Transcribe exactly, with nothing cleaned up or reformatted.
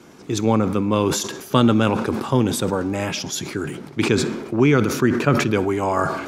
is one of the most fundamental components of our national security, because we are the free country that we are